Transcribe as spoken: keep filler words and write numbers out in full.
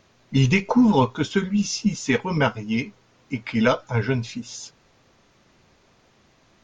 Il découvre que celui-ci s'est remarié et qu'il a un jeune fils.